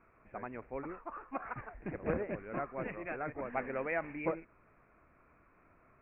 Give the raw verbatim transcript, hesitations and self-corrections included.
tamaño folio. ¿Se puede? Folio, el A cuatro, el A cuatro. Para que lo vean bien.